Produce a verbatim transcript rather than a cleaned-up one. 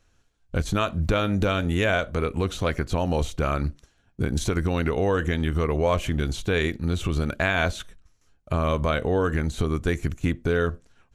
It's not done, done yet, but it looks like it's almost done. That instead of going to Oregon, you go to Washington State. And this was an ask uh, by Oregon so that they could keep their